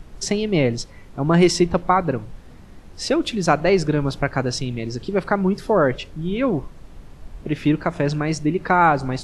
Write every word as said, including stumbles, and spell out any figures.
cem mililitros. É uma receita padrão. Se eu utilizar dez gramas para cada cem mililitros aqui, vai ficar muito forte. E eu prefiro cafés mais delicados, mais